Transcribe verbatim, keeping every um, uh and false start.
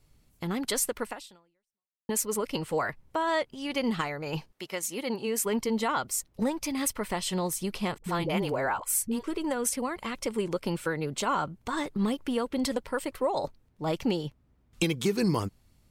And I'm just the professional your business was looking for. But you didn't hire me because you didn't use LinkedIn Jobs. LinkedIn has professionals you can't find anywhere else, including those who aren't actively looking for a new job, but might be open to the perfect role, like me. In a given month,